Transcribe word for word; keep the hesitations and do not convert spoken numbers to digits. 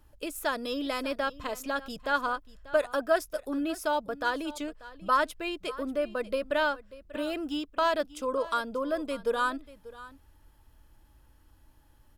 हिस्सा नेईं लैने दा फैसला कीता हा, पर अगस्त उन्नी सौ बताली च वाजपेयी ते उं'दे बड्डे भ्राऽ प्रेम गी भारत छोड़ो अंदोलन दे दुरान